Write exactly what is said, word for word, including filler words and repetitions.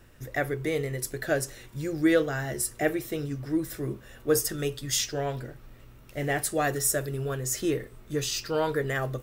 ever been, and it's because you realize everything you grew through was to make you stronger. And that's why the seventy-one is here. You're stronger now